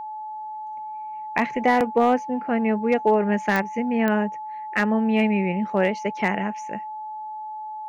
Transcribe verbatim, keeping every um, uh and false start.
وقتی در رو باز میکنی و بوی قرمه سبزی میاد، اما میای میبینی خورشت کرفسه.